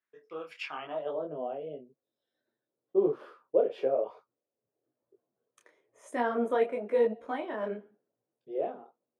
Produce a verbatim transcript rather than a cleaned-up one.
of China, Illinois, and ooh, what a show. Sounds like a good plan. Yeah.